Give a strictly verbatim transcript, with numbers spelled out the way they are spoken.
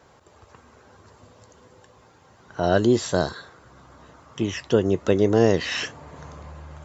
алиса ты что не понимаешь